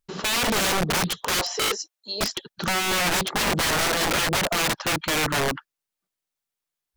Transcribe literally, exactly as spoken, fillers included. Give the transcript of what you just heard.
Ford Line Bridge crosses east through Richmond Borough and over Arthur Kill Road.